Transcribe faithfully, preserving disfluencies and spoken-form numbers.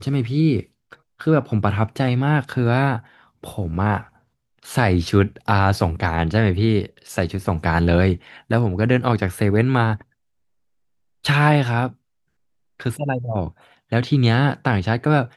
ใช่ไหมพี่คือแบบผมประทับใจมากคือว่าผมอะใส่ชุดอาสงกรานต์ใช่ไหมพี่ใส่ชุดสงกรานต์เลยแล้วผมก็เดินออกจากเซเว่นมาใช่ครับคือสไลด์บอกแล้วทีเนี้ยต่างชาติก็แบบ